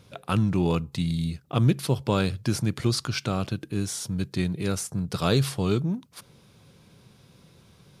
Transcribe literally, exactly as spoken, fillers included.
Andor, die am Mittwoch bei Disney Plus gestartet ist mit den ersten drei Folgen.